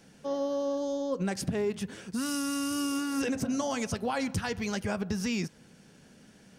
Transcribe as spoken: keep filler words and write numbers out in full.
Oh, next page. Zzz, and it's annoying. It's like, why are you typing like you have a disease?